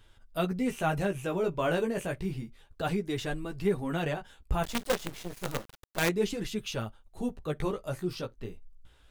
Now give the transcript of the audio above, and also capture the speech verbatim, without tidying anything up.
अगदी साध्या जवळ बाळगण्यासाठीही काही देशांमध्ये होणाऱ्या फाशीच्या शिक्षेसह कायदेशीर शिक्षा खूप कठोर असू शकते.